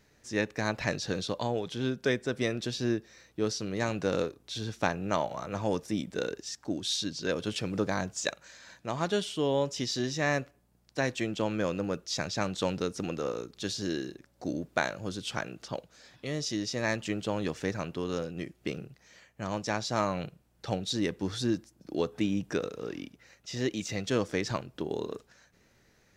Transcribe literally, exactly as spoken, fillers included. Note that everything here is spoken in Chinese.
直接跟他坦诚说，哦，我就是对这边就是有什么样的就是烦恼啊，然后我自己的故事之类，我就全部都跟他讲。然后他就说，其实现在在军中没有那么想象中的这么的就是古板或是传统，因为其实现在军中有非常多的女兵，然后加上同志也不是我第一个而已，其实以前就有非常多了。